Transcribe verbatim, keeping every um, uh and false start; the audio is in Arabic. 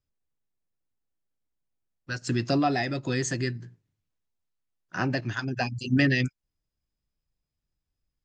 بس بيطلع لعيبه كويسه جدا. عندك محمد عبد المنعم.